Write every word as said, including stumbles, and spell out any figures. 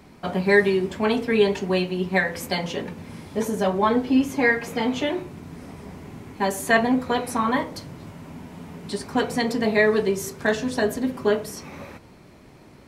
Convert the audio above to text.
The Hairdo twenty-three inch wavy hair extension. This is a one-piece hair extension. Has seven clips on it. Just clips into the hair with these pressure-sensitive clips.